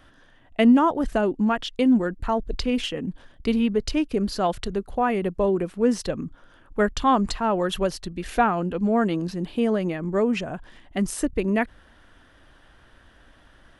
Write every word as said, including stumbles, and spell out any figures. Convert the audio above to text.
And not without much inward palpitation did he betake himself to the quiet abode of wisdom, where Tom Towers was to be found o' mornings inhaling ambrosia and sipping nectar.